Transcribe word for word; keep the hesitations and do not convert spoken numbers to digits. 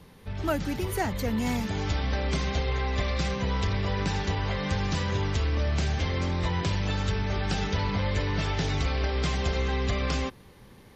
Mời quý thính giả chờ nghe.